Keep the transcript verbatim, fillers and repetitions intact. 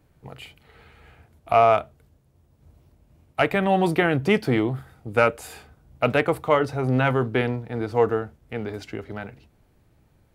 much. Uh, I can almost guarantee to you that a deck of cards has never been in this order in the history of humanity.